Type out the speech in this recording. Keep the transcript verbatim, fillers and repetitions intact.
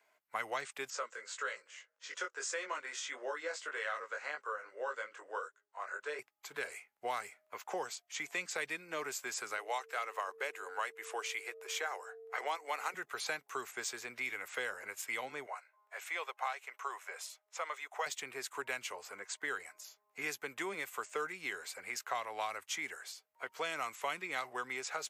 My wife did something strange. She took the same undies she wore yesterday out of the hamper and wore them to work on her date today. Why? Of course, she thinks I didn't notice this as I walked out of our bedroom right before she hit the shower. I want one hundred percent proof this is indeed an affair, and it's the only one. I feel the Pi can prove this. Some of you questioned his credentials and experience. He has been doing it for thirty years, and he's caught a lot of cheaters. I plan on finding out where Mia's husband